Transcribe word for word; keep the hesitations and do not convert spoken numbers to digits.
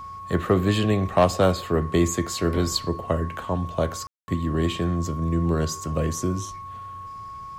A provisioning process for a basic service required complex configurations of numerous devices.